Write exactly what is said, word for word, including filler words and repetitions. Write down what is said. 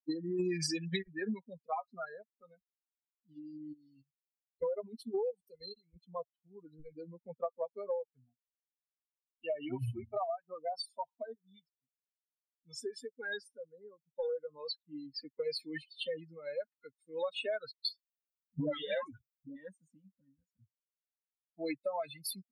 eles, eles venderam meu contrato na época, né? E eu era muito novo também, muito imaturo, eles venderam meu contrato lá para a Europa, né? E aí eu fui para lá jogar só Elite. Não sei se você conhece também, outro colega nosso que você conhece hoje, que tinha ido na época, que foi o Lacheras. Conhece? Conhece, sim, conhece. Pô, então, a gente se